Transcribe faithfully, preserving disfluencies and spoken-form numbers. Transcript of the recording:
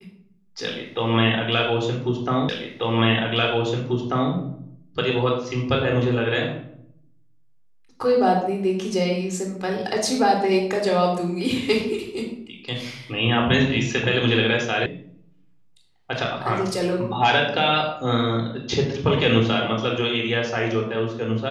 चलिए तो मैं अगला क्वेश्चन पूछता हूँ चलिए तो मैं अगला क्वेश्चन पूछता हूँ पर ये बहुत सिंपल है मुझे लग रहा है। कोई बात नहीं, देखी जाएगी। सिंपल अच्छी बात है, एक का जवाब दूंगी। ठीक है। नहीं, आपने इससे पहले मुझे लग रहा है सारे। अच्छा, हाँ। अच्छा चलो। भारत का अ, क्षेत्रफल के अनुसार, मतलब जो एरिया साइज होता है उसके अनुसार